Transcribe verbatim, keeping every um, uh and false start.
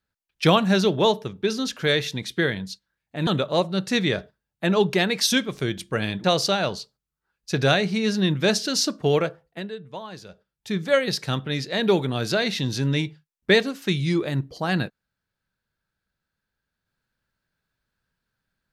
John has a wealth of business creation experience and founder of Nativia, an organic superfoods brand, retail sales. Today, he is an investor, supporter, and advisor to various companies and organizations in the better for you and planet